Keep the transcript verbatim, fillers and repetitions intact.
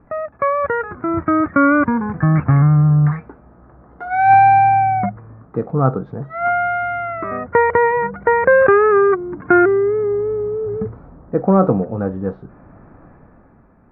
で、この後ですね。で、この後も同じです。